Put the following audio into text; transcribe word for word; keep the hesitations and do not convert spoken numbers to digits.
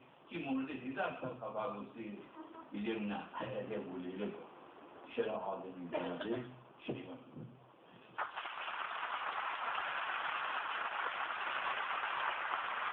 qui m'ont dit les enfants capables aussi, il y a une affaire de voler le corps. Je leur ai donné une idée, je dis